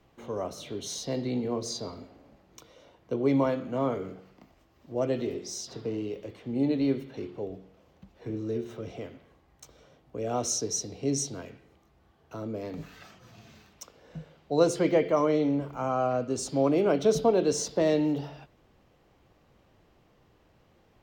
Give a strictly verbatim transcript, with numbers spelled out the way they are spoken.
for us through sending your Son, that we might know what it is to be a community of people who live for him. We ask this in his name. Amen. Well, as we get going uh, this morning, I just wanted to spend